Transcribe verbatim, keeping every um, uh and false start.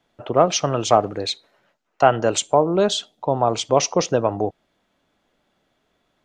natural són els arbres, tant dels pobles com als boscos de bambú.